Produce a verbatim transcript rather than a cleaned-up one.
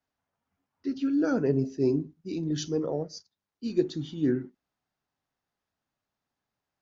"Did you learn anything?" the Englishman asked, eager to hear.